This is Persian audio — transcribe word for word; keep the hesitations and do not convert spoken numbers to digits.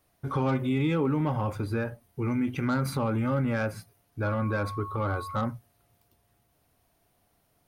به کارگیری علوم حافظه، علومی که من سالیانی است در آن دست به کار هستم